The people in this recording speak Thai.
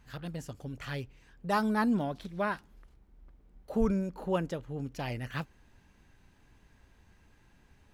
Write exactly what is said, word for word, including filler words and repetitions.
ครับนั่นเป็นสังคมไทยดังนั้นหมอคิดว่าคุณควรจะภูมิใจนะครับ